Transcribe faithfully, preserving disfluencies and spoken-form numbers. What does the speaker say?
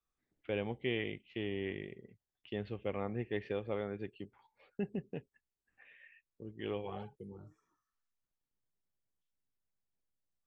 Esperemos que, que, que Enzo Fernández y Caicedo salgan de ese equipo. Porque los van a quemar.